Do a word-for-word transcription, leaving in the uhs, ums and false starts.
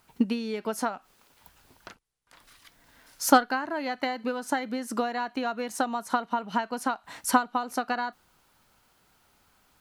दिइएको छ। सरकार र यातायात व्यवसायी बीच गैराती अबेरसम्म छलफल भएको छ। छलफल सकारात्मक